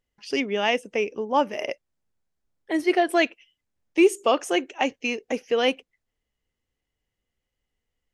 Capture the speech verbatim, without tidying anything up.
actually realize that they love it. And it's because like these books, like I feel I feel like